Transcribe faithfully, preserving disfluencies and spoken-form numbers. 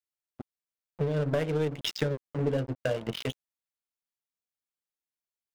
Bilmiyorum, belki böyle diksiyonum biraz daha iyileşir.